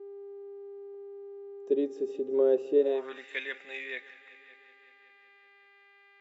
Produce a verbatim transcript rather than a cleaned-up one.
тридцать седьмая серия великолепный век.